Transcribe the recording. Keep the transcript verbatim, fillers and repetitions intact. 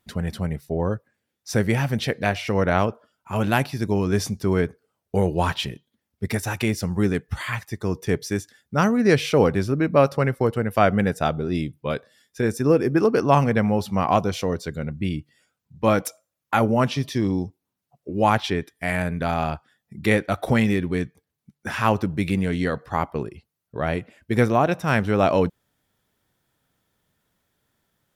twenty twenty-four. So if you haven't checked that short out, I would like you to go listen to it or watch it, because I gave some really practical tips. It's not really a short. It's a little bit about twenty-four, twenty-five minutes, I believe. But so it's a little, it's a little bit longer than most of my other shorts are going to be. But I want you to watch it and uh, get acquainted with how to begin your year properly, right? Because a lot of times we're like, oh,